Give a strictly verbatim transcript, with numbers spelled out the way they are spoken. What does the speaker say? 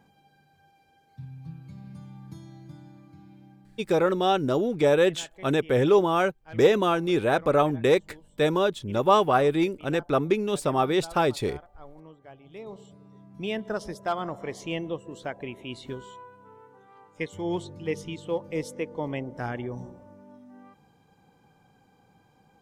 નવીનીકરણમાં નવું ગેરેજ અને પહેલો માળ, બે માળની રેપ અરાઉન્ડ ડેક તેમજ નવા વાયરિંગ અને પ્લમ્બિંગનો સમાવેશ થાય છે. Mientras estaban ofreciendo sus sacrificios, Jesús les hizo este comentario.